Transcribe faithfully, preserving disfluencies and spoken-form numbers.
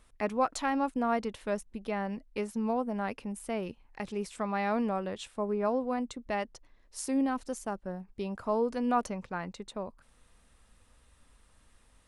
At what time of night it first began is more than I can say, at least from my own knowledge, for we all went to bed soon after supper, being cold and not inclined to talk.